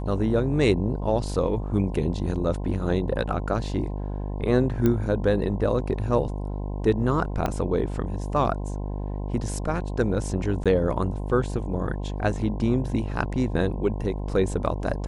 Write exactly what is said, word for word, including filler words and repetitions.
Now the young maiden also, whom Genji had left behind at Akashi, and who had been in delicate health, did not pass away from his thoughts. He dispatched a messenger there on the first of March, as he deemed the happy event would take place about that